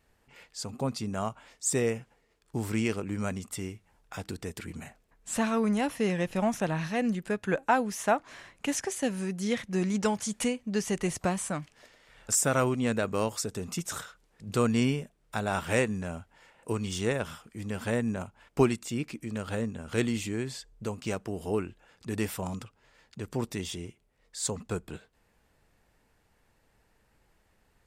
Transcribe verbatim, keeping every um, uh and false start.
Son continent, c'est ouvrir l'humanité à tout être humain. Saraounia fait référence à la reine du peuple Haoussa. Qu'est-ce que ça veut dire de l'identité de cet espace ? Saraounia d'abord, c'est un titre donné à la reine au Niger, une reine politique, une reine religieuse, donc qui a pour rôle de défendre, de protéger son peuple.